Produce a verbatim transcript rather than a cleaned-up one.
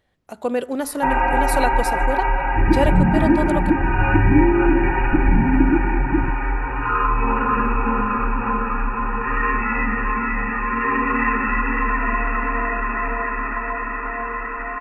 A comer una solamente una sola cosa afuera, ya recupero todo lo que